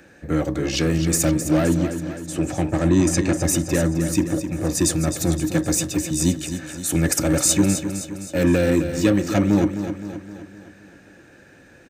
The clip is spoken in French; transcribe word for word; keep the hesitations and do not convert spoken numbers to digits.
Bird, j'ai aimé sa gouaille, son franc-parler et sa capacité à abuser pour compenser son absence de capacité physique, son extraversion, elle est diamétralement